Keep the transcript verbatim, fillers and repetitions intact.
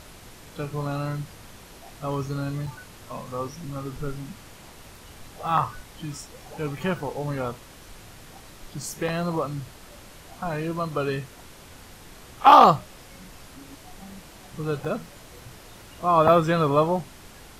Temple Lantern. That was an enemy. Oh, that was another present. Ah, jeez. Gotta be careful. Oh my god. Just spam the button. Hi, you're my buddy. Ah! Was that death? Oh, that was the end of the level?